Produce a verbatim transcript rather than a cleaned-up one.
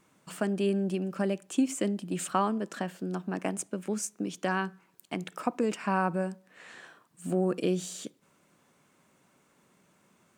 von denen, die im Kollektiv sind, die die Frauen betreffen, nochmal ganz bewusst mich da entkoppelt habe, wo ich